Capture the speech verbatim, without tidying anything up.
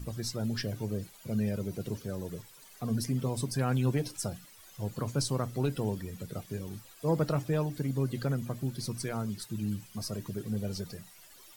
proti svému šéfovi, premiérovi Petru Fialovi. Ano, myslím toho sociálního vědce, toho profesora politologie Petra Fialu. Toho Petra Fialu, který byl děkanem Fakulty sociálních studií Masarykovy univerzity.